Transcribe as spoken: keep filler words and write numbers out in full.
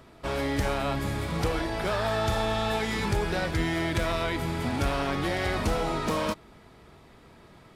Только ему доверяй, на него